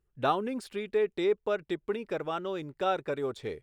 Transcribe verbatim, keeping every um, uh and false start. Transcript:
Downing સ્ટ્રીટે tap પર ટિપ્પણી કરવાનો ઇનકાર કર્યો છે.